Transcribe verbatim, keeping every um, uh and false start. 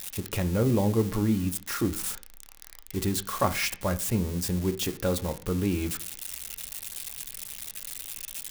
It can no longer breathe truth. It is crushed by things in which it does not believe.